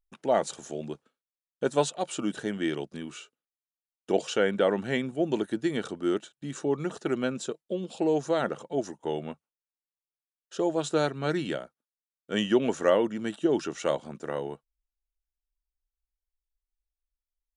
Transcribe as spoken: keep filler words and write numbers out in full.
plaatsgevonden. Het was absoluut geen wereldnieuws. Toch zijn daaromheen wonderlijke dingen gebeurd die voor nuchtere mensen ongeloofwaardig overkomen. Zo was daar Maria, een jonge vrouw die met Jozef zou gaan trouwen.